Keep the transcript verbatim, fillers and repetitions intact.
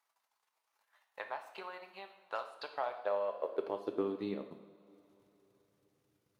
Emasculating him thus deprived Noah of the possibility of